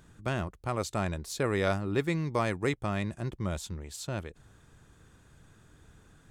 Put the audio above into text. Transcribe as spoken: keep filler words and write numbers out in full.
about Palestine and Syria living by rapine and mercenary service.